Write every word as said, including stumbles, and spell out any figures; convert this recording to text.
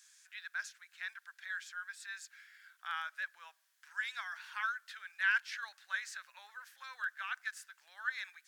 Do the best we can to prepare services uh, that will bring our heart to a natural place of overflow where God gets the glory and we